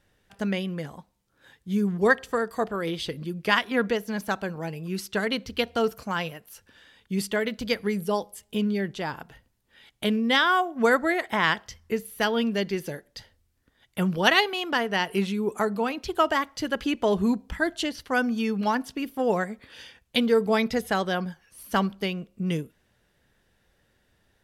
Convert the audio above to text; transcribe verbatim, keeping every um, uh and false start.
the main mill. You worked for a corporation. You got your business up and running. You started to get those clients. You started to get results in your job. And now where we're at is selling the dessert. And what I mean by that is you are going to go back to the people who purchased from you once before, and you're going to sell them something new.